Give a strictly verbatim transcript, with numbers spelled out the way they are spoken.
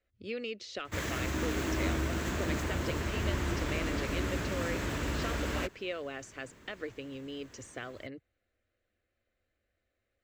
You need Shopify for retail. From accepting payments to managing inventory, Shopify P O S has everything you need to sell in